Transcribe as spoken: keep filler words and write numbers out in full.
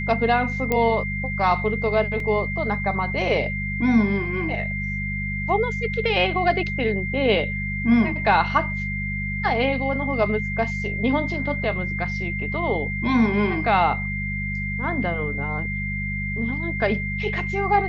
がフランス語とかポルトガル語と仲間で、うんうんうん、でその席で英語ができてるんで、うん、なんか発英語の方が難しい、日本人にとっては難しいけど、うんうん、なんかなんだろうな、なんかいっぱい活用がある